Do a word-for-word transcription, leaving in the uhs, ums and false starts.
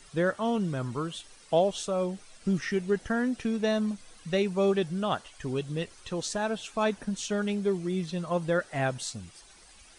their own members also, who should return to them, they voted not to admit till satisfied concerning the reason of their absence.